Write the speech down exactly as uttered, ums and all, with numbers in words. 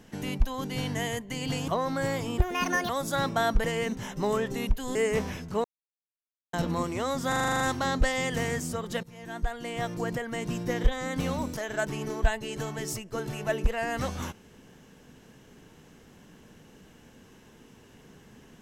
Moltitudine di lì come in un'armoniosa Babele, moltitudine come armoniosa Babele sorge fiera dalle acque del Mediterraneo, terra di nuraghi dove si coltiva il grano.